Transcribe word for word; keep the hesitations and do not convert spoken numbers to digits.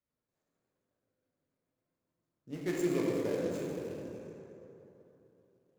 Не хочу запускать ничего.